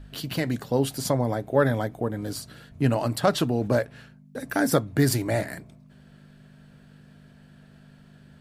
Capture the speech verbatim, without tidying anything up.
he can't be close to someone like Gordon. Like Gordon is, you know, untouchable, but that guy's a busy man.